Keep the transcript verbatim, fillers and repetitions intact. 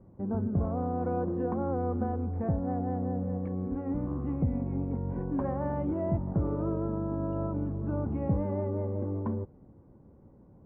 넌 멀어져만 가는지 나의 꿈속에